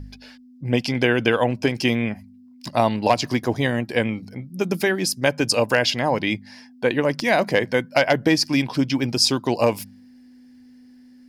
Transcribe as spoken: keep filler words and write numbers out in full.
making their, their own thinking um, logically coherent, and, and the, the various methods of rationality that you're like, yeah, okay, that I, I basically include you in the circle of